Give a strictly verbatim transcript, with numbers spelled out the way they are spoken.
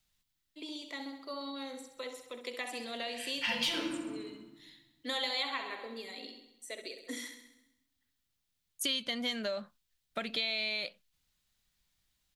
Lita, no comas, pues porque casi no la visito, ¡Hachú! entonces mm, no le voy a dejar la comida ahí servir. Sí, te entiendo. Porque